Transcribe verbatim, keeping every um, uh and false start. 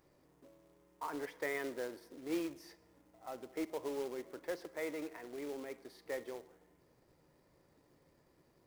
understand the needs of the people who will be participating, and we will make the schedule